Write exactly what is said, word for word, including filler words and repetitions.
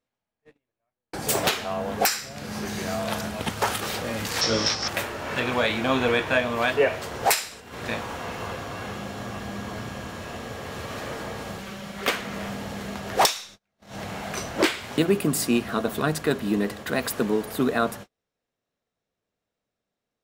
Okay, so take it away. You know the red tag on the right? Yeah. Okay. Here we can see how the FlightScope unit tracks the ball throughout